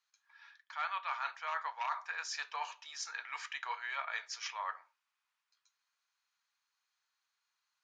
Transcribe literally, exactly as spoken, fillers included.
Keiner der Handwerker wagte es jedoch, diesen in luftiger Höhe einzuschlagen.